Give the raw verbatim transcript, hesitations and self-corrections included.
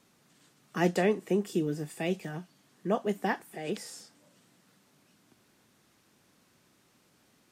I don't think he was a faker, not with that face.